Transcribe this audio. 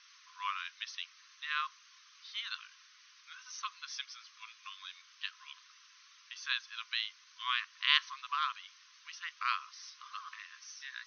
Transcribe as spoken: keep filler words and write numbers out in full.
rhino missing. Now, here though, this is something the Simpsons wouldn't normally get wrong. He says it'll be my ass on the Barbie. We say ass, not ass. Yeah.